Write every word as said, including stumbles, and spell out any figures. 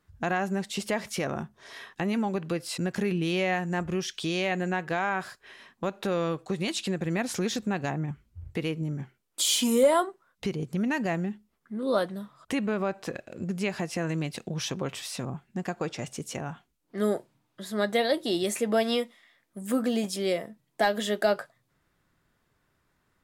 разных частях тела. Они могут быть на крыле, на брюшке, на ногах. Вот кузнечики, например, слышат ногами передними. Чем? Передними ногами. Ну ладно. Ты бы вот где хотела иметь уши больше всего? На какой части тела? Ну, смотря какие. Если бы они выглядели так же, как